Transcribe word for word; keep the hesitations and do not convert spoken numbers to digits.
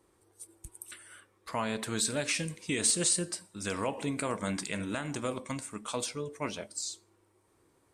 Prior to his election, he assisted the Roblin government in land development for cultural projects.